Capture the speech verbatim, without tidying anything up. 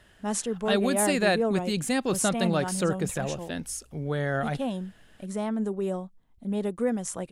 Master Borgayar, I would say that with right, the example of something like circus elephants, where he I came, examined the wheel, and made a grimace like